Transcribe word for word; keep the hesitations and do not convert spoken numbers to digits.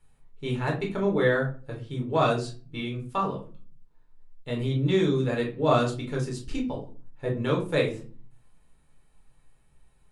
He had become aware that he was being followed, and he knew that it was because his people had no faith